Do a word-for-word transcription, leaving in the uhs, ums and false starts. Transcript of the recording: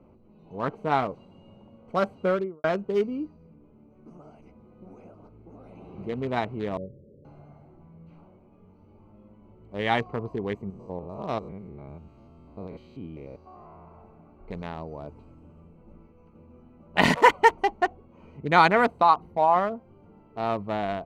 Works out. Plus thirty res, baby? Blood will rain. Give me that heal. A I is purposely wasting full. Oh, no. Oh, shit. Okay, now what? You know, I never thought far of uh,